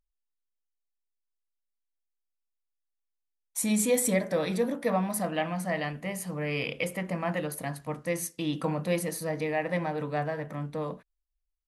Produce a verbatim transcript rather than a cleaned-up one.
Sí, sí es cierto. Y yo creo que vamos a hablar más adelante sobre este tema de los transportes y como tú dices, o sea, llegar de madrugada de pronto